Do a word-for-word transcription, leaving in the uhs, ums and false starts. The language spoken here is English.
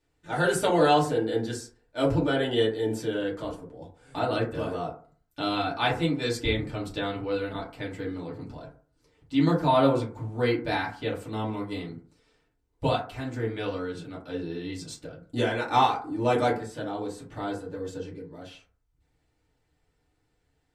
I heard it somewhere else and, and just implementing it into college football. I like that but, a lot. Uh, I think this game comes down to whether or not Kentre Miller can play. DeMercado was a great back. He had a phenomenal game. But Kentre Miller is an, uh, he's a stud. Yeah, and I, like like I said, I was surprised that there was such a good rush.